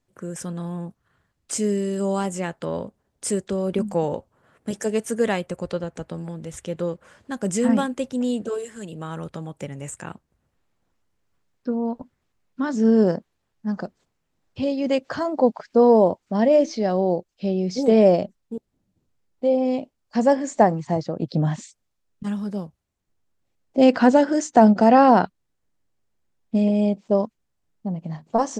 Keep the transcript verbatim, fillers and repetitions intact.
僕その中央アジアと中東うん。旅行、まあいっかげつぐらいってことだったと思うんですけど、なんか順はい。番的にどういうふうに回ろうと思ってるんですか？と、まず、なんか、経由で韓国とマレーシアを経由しお、て、お、で、カザフスタンに最初行きます。なるほど。で、カザフスタンから、えーっと、なんだっけな、バス